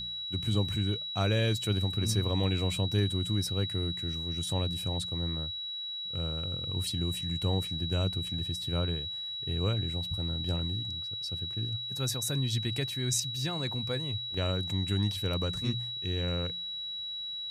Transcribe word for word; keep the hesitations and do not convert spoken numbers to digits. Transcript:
de plus en plus à l'aise. Tu vois, des fois, on peut laisser mmh. vraiment les gens chanter et tout et tout. Et c'est vrai que, que je, je sens la différence quand même euh, au, fil, au fil du temps, au fil des dates, au fil des festivals. Et, et ouais, les gens se prennent bien la musique, donc ça, ça fait plaisir. Et toi, sur scène du J P K, tu es aussi bien accompagné. Il y a donc Johnny qui fait la batterie mmh. et... Euh,